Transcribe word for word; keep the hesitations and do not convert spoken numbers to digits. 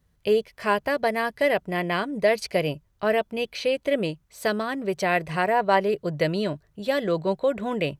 एक खाता बनाकर अपना नाम दर्ज करें और अपने क्षेत्र में समान विचारधारा वाले उद्यमियों या लोगों को ढूंढें।